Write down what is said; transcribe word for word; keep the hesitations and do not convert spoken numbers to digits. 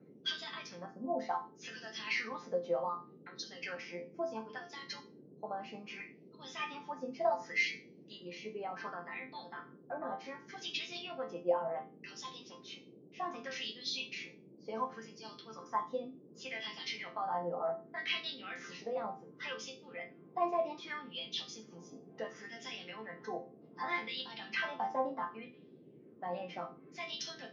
他在爱情的坟墓上，此刻的他是如此的绝望。而就在这时，父亲回到家中。我们深知，如果夏天父亲知道此事，弟弟势必要受到男人暴打。而哪知父亲直接越过姐弟二人，朝夏天走去。上前就是一顿训斥。随后父亲就要拖走夏天，气得他想伸手暴打女儿。但看见女儿此时的样子，他有些不忍。但夏天却用语言挑衅父亲，这次他再也没有忍住，狠狠的一巴掌差点把夏天打晕。晚宴上，夏天穿着